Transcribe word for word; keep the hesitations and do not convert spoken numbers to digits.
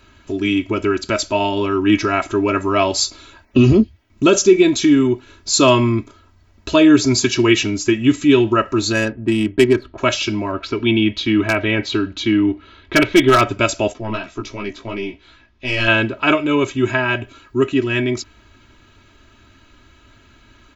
the league, whether it's best ball or redraft or whatever else. Mm-hmm. Let's dig into some players and situations that you feel represent the biggest question marks that we need to have answered to kind of figure out the best ball format for twenty twenty. And I don't know if you had rookie landings.